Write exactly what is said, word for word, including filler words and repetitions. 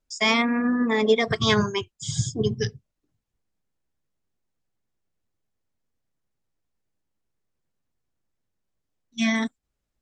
Sen, nah dia dapatnya yang max juga. Ya,